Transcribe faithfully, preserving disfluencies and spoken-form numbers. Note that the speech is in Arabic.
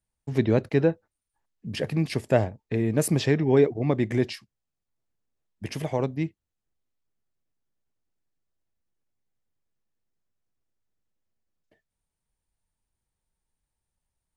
فيديوهات كده، مش اكيد انت شفتها، إيه، ناس مشاهير وهي- وهم بيجلتشوا. بتشوف الحوارات دي؟